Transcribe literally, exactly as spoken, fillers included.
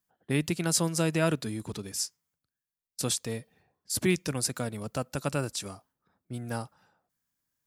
霊的な存在であるということです。そして、スピリットの世界に渡った方たちは、みんな、